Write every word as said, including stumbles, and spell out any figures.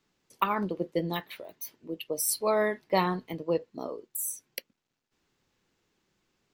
It was armed with the Nacret, which was sword, gun and whip modes.